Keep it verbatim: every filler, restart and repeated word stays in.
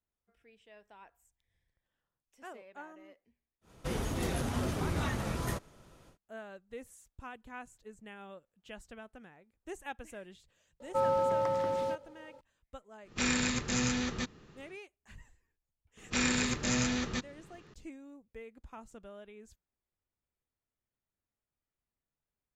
pre-show thoughts to oh, say about um, it. Uh, this podcast is now just about the Meg. This episode is this episode is just about the Meg, but like maybe there's like two big possibilities